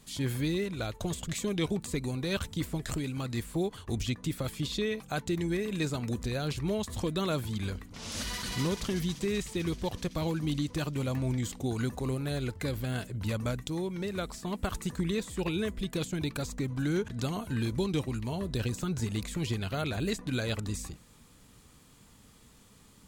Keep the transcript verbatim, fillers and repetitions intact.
Achever la construction des routes secondaires qui font cruellement défaut. Objectif affiché, atténuer les embouteillages monstres dans la ville. Notre invité, c'est le porte-parole militaire de la MONUSCO, le colonel Kevin Biabato, met l'accent particulier sur l'implication des casques bleus dans le bon déroulement des récentes élections générales à l'est de la R D C.